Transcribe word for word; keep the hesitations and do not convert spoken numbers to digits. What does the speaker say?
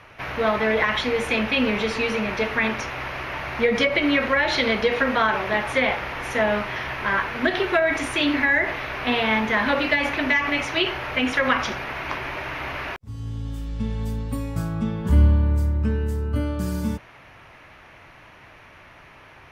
Well, they're actually the same thing. You're just using a different, you're dipping your brush in a different bottle. That's it. So uh, looking forward to seeing her, and I uh, hope you guys come back next week. Thanks for watching.